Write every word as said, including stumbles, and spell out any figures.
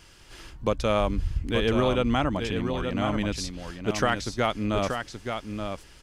But, um, but it, it really doesn't matter much it, anymore. It really doesn't you know, I mean, it's anymore, you know? the tracks I mean, have gotten uh, the tracks have gotten uh,